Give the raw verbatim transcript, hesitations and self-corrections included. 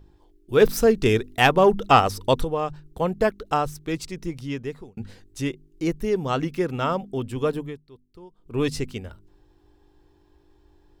ওয়েবসাইটের 'about us' অথবা 'contact us' পেজটিতে গিয়ে দেখুন যে, এতে মালিকের নাম ও যোগাযোগের তথ্য রয়েছে কিনা।